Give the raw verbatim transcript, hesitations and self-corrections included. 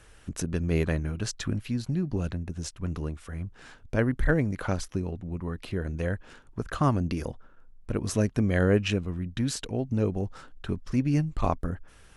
Attempts had been made, I noticed, to infuse new blood into this dwindling frame by repairing the costly old woodwork here and there with common deal, but it was like the marriage of a reduced old noble to a plebeian pauper.